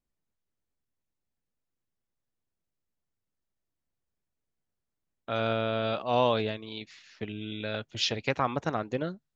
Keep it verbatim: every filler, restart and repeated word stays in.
اه آه، يعني في ال... في الشركات عامة عندنا